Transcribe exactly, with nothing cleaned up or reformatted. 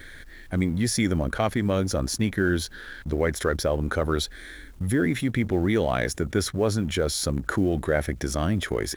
I mean, you see them on coffee mugs, on sneakers, the White Stripes album covers. Very few people realize that this wasn't just some cool graphic design choice.